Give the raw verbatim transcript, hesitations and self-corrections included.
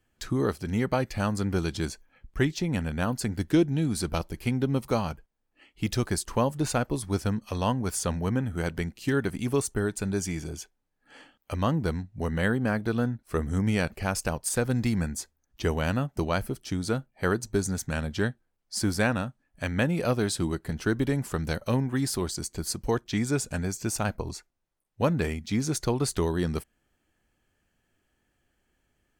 tour of the nearby towns and villages, preaching and announcing the good news about the kingdom of God. He took his twelve disciples with him, along with some women who had been cured of evil spirits and diseases. Among them were Mary Magdalene, from whom he had cast out seven demons, Joanna, the wife of Chuza, Herod's business manager, Susanna, and many others who were contributing from their own resources to support Jesus and his disciples. One day, Jesus told a story in the